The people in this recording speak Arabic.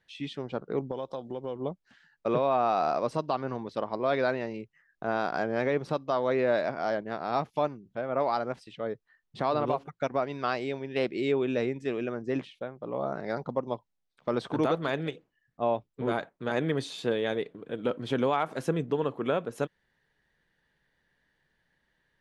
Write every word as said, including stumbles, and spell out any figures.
الشيش ومش عارف ايه والبلاطه وبلا بلا بلا. اللي هو بصدع منهم بصراحه، الله يا جدعان يعني. انا انا جاي مصدع وجاي يعني هاف فن فاهم، اروق على نفسي شويه. مش هقعد انا بقى بالظبط. افكر بقى مين معاه ايه ومين لعب ايه وايه اللي هينزل وايه اللي ما نزلش فاهم. فاللي هو يا جدعان كبر دماغكم. فالسكرو انت عارف، جت. مع اني اه قول. مع, مع اني مش يعني، مش اللي هو عارف اسامي الضمنه كلها، بس